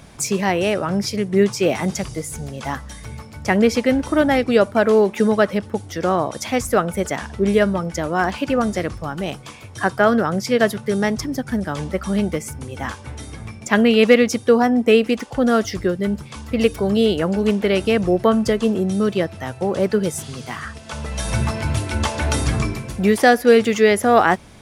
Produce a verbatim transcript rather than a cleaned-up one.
지하의 왕실 묘지에 안착됐습니다. 장례식은 코로나십구 여파로 규모가 대폭 줄어 찰스 왕세자, 윌리엄 왕자와 해리 왕자를 포함해 가까운 왕실 가족들만 참석한 가운데 거행됐습니다. 장례 예배를 집도한 데이비드 코너 주교는 필립 공이 영국인들에게 모범적인 인물이었다고 애도했습니다. 뉴사우스웨일즈주에서